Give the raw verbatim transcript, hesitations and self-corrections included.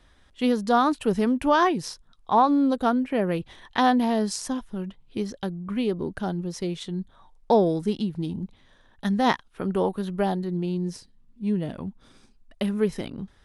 She has danced with him twice, on the contrary, and has suffered his agreeable conversation all the evening. And that from Dorcas Brandon means, you know, everything.